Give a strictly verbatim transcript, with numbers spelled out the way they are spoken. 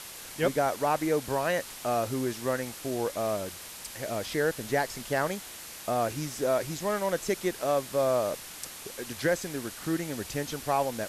Yep. We got Robbie O'Brien, uh, who is running for uh, uh, sheriff in Jackson County. Uh, he's uh, he's running on a ticket of uh, addressing the recruiting and retention problem that